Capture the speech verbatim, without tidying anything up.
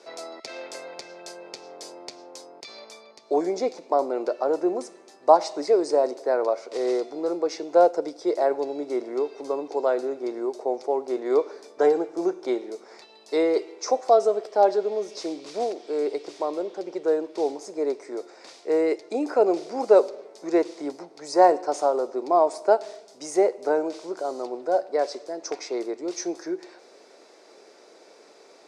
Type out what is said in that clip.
Oyuncu ekipmanlarında aradığımız başlıca özellikler var. Bunların başında tabii ki ergonomi geliyor, kullanım kolaylığı geliyor, konfor geliyor, dayanıklılık geliyor. Ee, çok fazla vakit harcadığımız için bu e, ekipmanların tabii ki dayanıklı olması gerekiyor. Ee, Inka'nın burada ürettiği bu güzel tasarladığı mouse da bize dayanıklılık anlamında gerçekten çok şey veriyor. Çünkü